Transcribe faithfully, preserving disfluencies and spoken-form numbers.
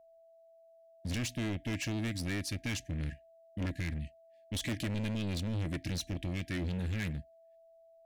Зрештою, той чоловік, здається, теж помер у лікарні, оскільки ми не мали змоги відтранспортувати його негайно.